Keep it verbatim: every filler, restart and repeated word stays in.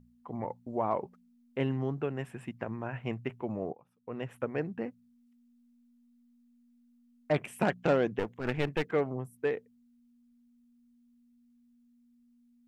como, wow, el mundo necesita más gente como vos. Honestamente, exactamente, por gente como usted.